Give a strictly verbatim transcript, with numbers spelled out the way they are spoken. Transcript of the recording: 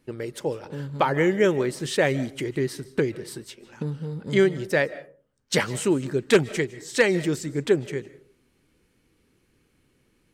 没错了、嗯、把人认为是善意绝对是对的事情了、嗯嗯、因为你在讲述一个正确的善意，就是一个正确的